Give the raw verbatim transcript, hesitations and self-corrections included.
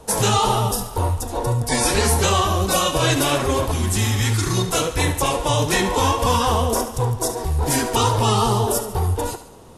Да, ты звезда, давай народ, удиви круто, ты попал, ты попал, ты попал.